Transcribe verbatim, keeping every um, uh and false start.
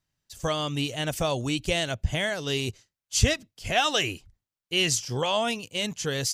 from the N F L weekend. Apparently, Chip Kelly is drawing interest